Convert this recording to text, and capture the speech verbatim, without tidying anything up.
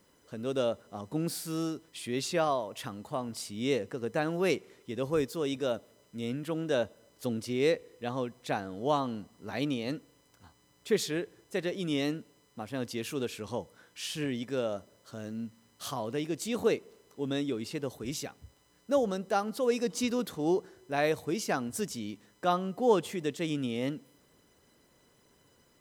很多的啊公司、学校、厂矿、企业各个单位也都会做一个年终的总结，然后展望来年。啊，确实在这一年马上要结束的时候，是一个很好的一个机会，我们有一些的回想。那我们当作为一个基督徒来回想自己刚过去的这一年，